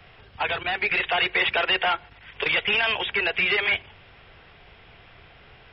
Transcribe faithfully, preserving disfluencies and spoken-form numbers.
अगर मैं भी गिरफ्तारी पेश कर देता तो यकीनन उसके नतीजे में